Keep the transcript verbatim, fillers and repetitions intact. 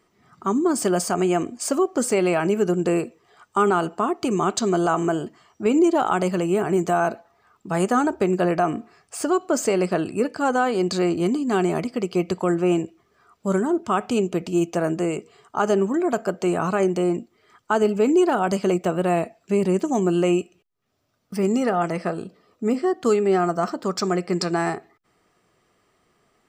அம்மா சில சமயம் சிவப்பு சேலை அணிவதுண்டு. ஆனால் பாட்டி மாற்றமல்லாமல் வெண்ணிற ஆடைகளையே அணிந்தார். வயதான பெண்களிடம் சிவப்பு சேலைகள் இருக்காதா என்று என்னை நானே அடிக்கடி கேட்டுக்கொள்வேன். ஒரு நாள் பாட்டியின் பெட்டியை திறந்து அதன் உள்ளடக்கத்தை ஆராய்ந்தேன். அதில் வெண்ணிற ஆடைகளை தவிர வேறு எதுவும் இல்லை. வெண்ணிற ஆடைகள் மிக தூய்மையானதாக தோற்றமளிக்கின்றன.